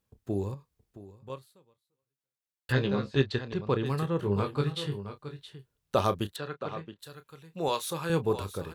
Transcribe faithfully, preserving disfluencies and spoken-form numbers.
ପୁଅ ବର୍ଷ ବର୍ଷ ନିମନ୍ତେ ଯେତେ ପରିମାଣର ଋଣ କରିଛି ତାହା ବିଚାର ତାହା ବିଚାର କଲେ ମୁଁ ଅସହାୟ ବୋଧ କରେ।